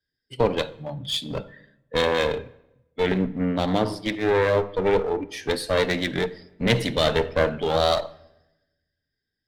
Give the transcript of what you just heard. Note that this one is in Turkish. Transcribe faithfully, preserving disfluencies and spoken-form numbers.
Soracaktım onun dışında. Eee, böyle namaz gibi veyahut da böyle oruç vesaire gibi net ibadetler, dua